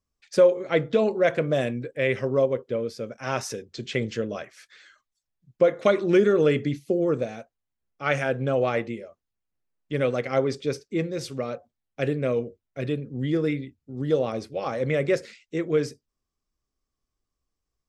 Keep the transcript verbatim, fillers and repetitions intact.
So I don't recommend a heroic dose of acid to change your life. But quite literally before that, I had no idea. You know, like I was just in this rut. I didn't know, I didn't really realize why. I mean, I guess it was